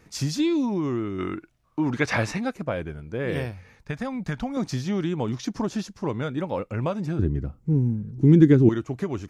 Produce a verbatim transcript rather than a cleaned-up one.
지지율 우리가 잘 생각해 봐야 되는데 예. 대통령, 대통령 지지율이 뭐 육십 퍼센트 칠십 퍼센트면 이런 거 얼마든지 해도 됩니다. 음. 국민들께서 오히려 좋게 보실